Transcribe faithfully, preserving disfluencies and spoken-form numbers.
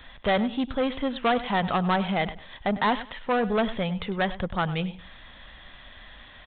Then he placed his right hand on my head, and asked for a blessing to rest upon me.